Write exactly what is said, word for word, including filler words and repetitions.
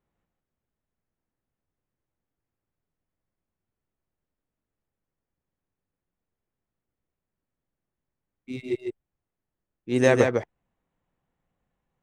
في في لعبة